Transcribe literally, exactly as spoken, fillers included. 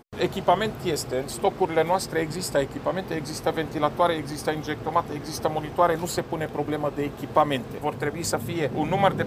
Echipament este, în stocurile noastre există echipamente, există ventilatoare, există injectomate, există monitoare, nu se pune problemă de echipamente. Vor trebui să fie un număr de